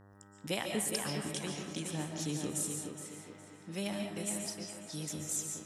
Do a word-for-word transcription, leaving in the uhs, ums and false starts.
Wer ist eigentlich dieser Jesus? Wer ist Jesus?